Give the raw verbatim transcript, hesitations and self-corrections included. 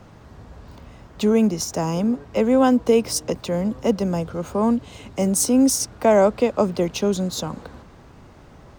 During this time, everyone takes a turn at the microphone and sings karaoke of their chosen song.